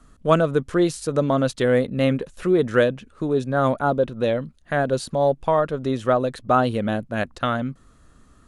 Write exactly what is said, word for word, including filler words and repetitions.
One of the priests of the monastery, named Thruidred, who is now abbot there, had a small part of these relics by him at that time.